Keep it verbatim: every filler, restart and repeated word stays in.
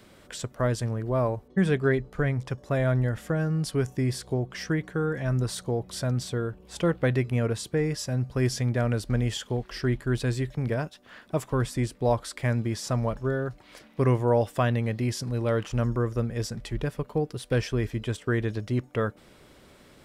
surprisingly well. Here's a great prank to play on your friends with the Skulk Shrieker and the Skulk Sensor. Start by digging out a space and placing down as many Skulk Shriekers as you can get. Of course, these blocks can be somewhat rare, but overall finding a decently large number of them isn't too difficult, especially if you just raided a deep dark.